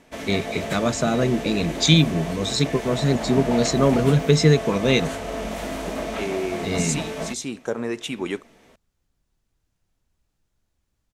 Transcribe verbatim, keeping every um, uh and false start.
que, que está basada en, en el chivo. No sé si conoces el chivo con ese nombre, es una especie de cordero. Eh, eh, sí, sí, sí, carne de chivo. Yo